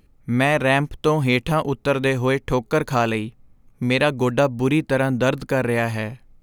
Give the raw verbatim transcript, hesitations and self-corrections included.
ਮੈਂ ਰੈਂਪ ਤੋਂ ਹੇਠਾਂ ਉਤਰਦੇ ਹੋਏ ਠੋਕਰ ਖਾ ਲਈ। ਮੇਰਾ ਗੋਡਾ ਬੁਰੀ ਤਰ੍ਹਾਂ ਦਰਦ ਕਰ ਰਿਹਾ ਹੈ।